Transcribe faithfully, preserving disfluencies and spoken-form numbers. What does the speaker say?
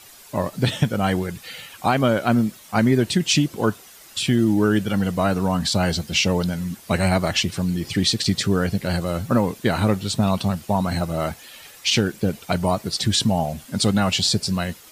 or than I would. I'm a I'm I'm either too cheap or too worried that I'm going to buy the wrong size at the show, and then like I have actually from the three sixty tour, I think I have a or no yeah How to Dismantle an Atomic Bomb. I have a shirt that I bought that's too small, and so now it just sits in my